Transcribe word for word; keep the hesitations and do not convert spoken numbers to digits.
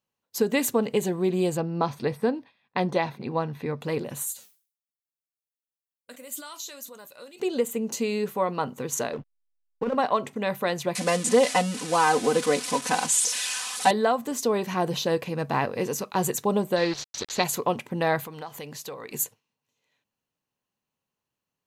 So this one is a really is a must listen and definitely one for your playlist. Okay, this last show is one I've only been listening to for a month or so. One of my entrepreneur friends recommended it, and wow, what a great podcast. I love the story of how the show came about, as it's one of those successful entrepreneur from nothing stories.